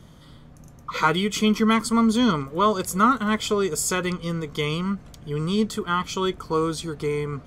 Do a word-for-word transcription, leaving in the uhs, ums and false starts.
How do you change your maximum zoom? Well, it's not actually a setting in the game. You need to actually close your game